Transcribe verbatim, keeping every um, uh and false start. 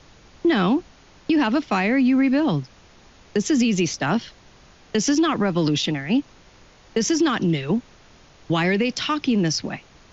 No. You have a fire, you rebuild. This is easy stuff. This is not revolutionary. This is not new. Why are they talking this way?